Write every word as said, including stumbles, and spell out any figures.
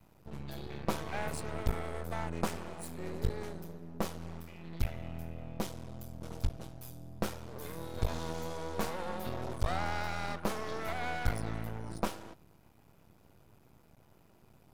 as her body is still. Oh, vaporizers.